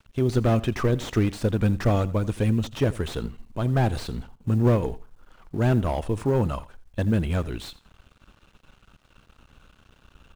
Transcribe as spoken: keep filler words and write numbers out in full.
He was about to tread streets that had been trod by the famous Jefferson, by Madison, Monroe, Randolph of Roanoke, and many others.